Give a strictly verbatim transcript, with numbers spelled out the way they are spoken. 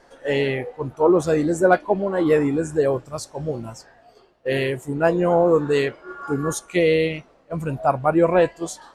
eh, con todos los ediles de la comuna y ediles de otras comunas. Eh, fue un año donde tuvimos que enfrentar varios retos